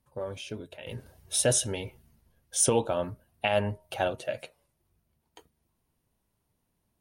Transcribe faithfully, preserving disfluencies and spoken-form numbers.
growing sugarcane, sesame, sorghum, and cattle tech.